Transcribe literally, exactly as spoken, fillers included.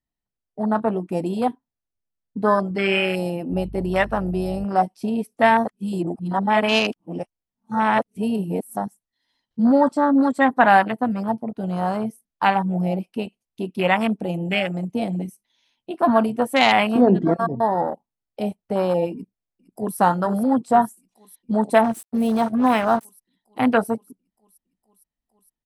una peluquería donde metería también las chistas y iluminaré, sí, esas. Muchas, muchas para darles también oportunidades a las mujeres que, que quieran emprender, ¿me entiendes? Y como ahorita se han Sí, entiendo. estado este, cursando muchas, muchas niñas nuevas, entonces